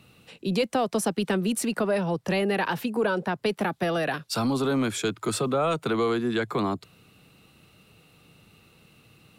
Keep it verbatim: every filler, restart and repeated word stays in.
Ide to, to sa pýtam výcvikového trénera a figuranta Petra Pellera. Samozrejme, všetko sa dá, treba vedieť ako na to.